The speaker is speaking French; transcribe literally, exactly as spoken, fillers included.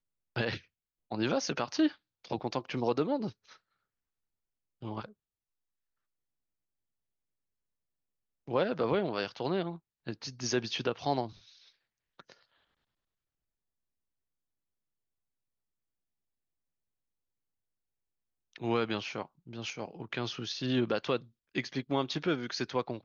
Ouais. On y va, c'est parti. Trop content que tu me redemandes. Ouais. Ouais, bah ouais, on va y retourner, hein. Les petites des habitudes à prendre. Ouais, bien sûr, bien sûr, aucun souci. Bah toi, explique-moi un petit peu, vu que c'est toi qu'on